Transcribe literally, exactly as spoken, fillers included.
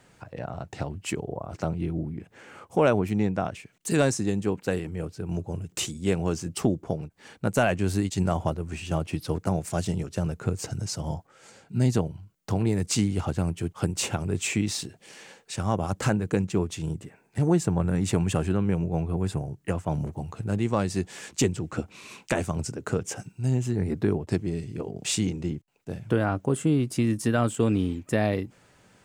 啊、调酒啊，当业务员。后来回去念大学，这段时间就再也没有这个木工的体验或者是触碰。那再来就是一进到华德福学校去之后，当我发现有这样的课程的时候，那种童年的记忆好像就很强的驱使，想要把它探得更究竟一点。为什么呢？以前我们小学都没有木工课，为什么要放木工课？那地方也是建筑课，盖房子的课程，那件事情也对我特别有吸引力。对对啊，过去其实知道说你在